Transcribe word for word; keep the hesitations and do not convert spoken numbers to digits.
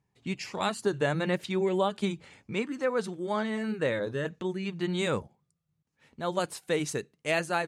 You trusted them, and if you were lucky, maybe there was one in there that believed in you. Now, let's face it, as I've